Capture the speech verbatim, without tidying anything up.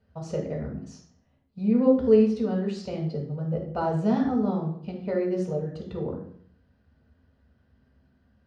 said Aramis. "You will please to understand, gentlemen, that Bazin alone can carry this letter to Tours."